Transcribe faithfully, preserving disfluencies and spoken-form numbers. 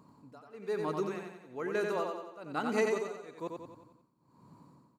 ದಾಳಿಂಬೆ ಮಧುಮೇಹ ಒಳ್ಳೇದು ಅಂತ ನಂಗೆ ಹೇಗೆ ಗೊತ್ತಾಗಬೇಕು?